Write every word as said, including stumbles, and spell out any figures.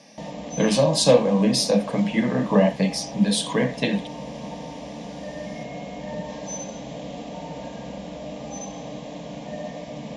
There is also a list of computer graphics and descriptive